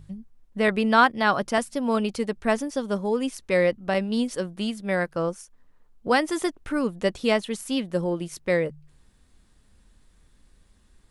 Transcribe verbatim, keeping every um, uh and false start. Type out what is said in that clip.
there be not now a testimony to the presence of the Holy Spirit by means of these miracles, whence is it proved that he has received the Holy Spirit?